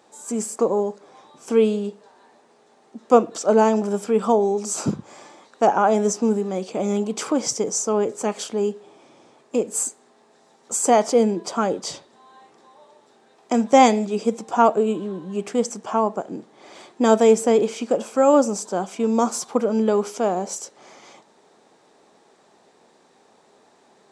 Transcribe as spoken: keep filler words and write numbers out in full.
these little three bumps aligned with the three holes that are in the smoothie maker, and then you twist it so it's actually it's set in tight, and then you hit the power you, you twist the power button. Now they say if you got frozen stuff, you must put it on low first,